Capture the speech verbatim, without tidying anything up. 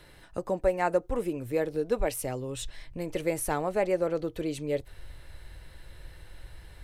acompanhada por vinho verde de Barcelos. Na intervenção, a vereadora do Turismo e Arte